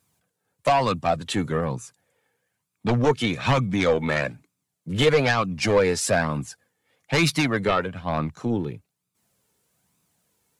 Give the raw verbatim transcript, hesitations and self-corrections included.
followed by the two girls. The Wookiee hugged the old man, giving out joyous sounds. Hasty regarded Han coolly.